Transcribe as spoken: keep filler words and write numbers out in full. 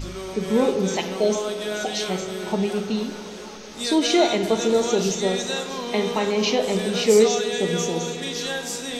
to grow in sectors such as community, social and personal services, and financial and insurance services.